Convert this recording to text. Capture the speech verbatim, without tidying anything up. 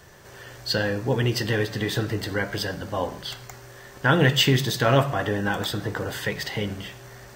So what we need to do is to do something to represent the bolts. Now I'm going to choose to start off by doing that with something called a fixed hinge.